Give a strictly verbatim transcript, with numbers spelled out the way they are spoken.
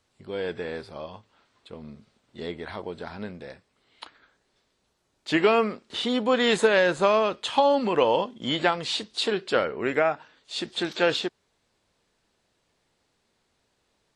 이거에 대해서 좀 얘기를 하고자 하는데, 지금 히브리서에서 처음으로 이 장 십칠 절, 우리가 십칠 절,